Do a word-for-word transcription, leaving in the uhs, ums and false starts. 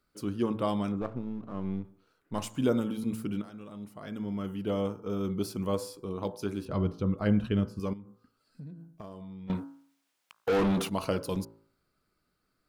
so hier und da meine Sachen, ähm, mache Spielanalysen für den einen oder anderen Verein immer mal wieder äh, ein bisschen was. Äh, hauptsächlich arbeite ich da mit einem Trainer zusammen mhm. ähm, und mache halt sonst